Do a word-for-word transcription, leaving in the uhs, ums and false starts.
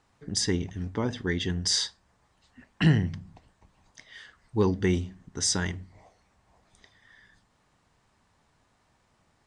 frequency in both regions will be the same.